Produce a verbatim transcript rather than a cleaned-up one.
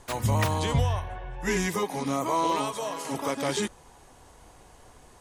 Enfant, dis-moi, lui il veut qu'on avance, faut qu'attacher.